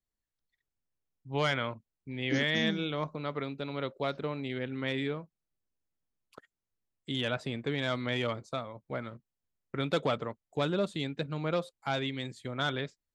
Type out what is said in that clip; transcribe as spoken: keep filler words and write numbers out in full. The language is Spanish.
Bueno, nivel, vamos con una pregunta número cuatro, nivel medio, y ya la siguiente viene a medio avanzado. Bueno, pregunta cuatro. ¿Cuál de los siguientes números adimensionales